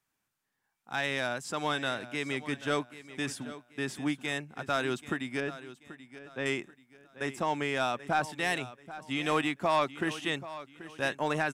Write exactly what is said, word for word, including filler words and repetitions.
I uh, someone uh, gave me a good joke this this weekend. I thought it was pretty good. They they told me, uh, Pastor Danny, do you know what you call a Christian that only has